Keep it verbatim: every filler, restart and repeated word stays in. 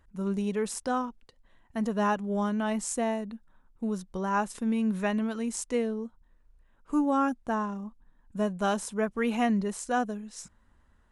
The leader stopped, and to that one I said, who was blaspheming vehemently still, Who art thou, that thus reprehendest others?